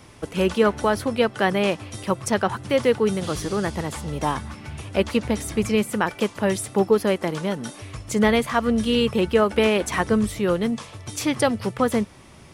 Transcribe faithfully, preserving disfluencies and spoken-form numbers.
대기업과 소기업 간의 격차가 확대되고 있는 것으로 나타났습니다. 에퀴팩스 비즈니스 마켓 펄스 보고서에 따르면 지난해 사 분기 대기업의 자금 수요는 칠 점 구 퍼센트